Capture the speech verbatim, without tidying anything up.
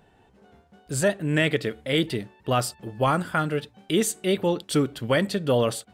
The negative eighty plus one hundred is equal to twenty dollars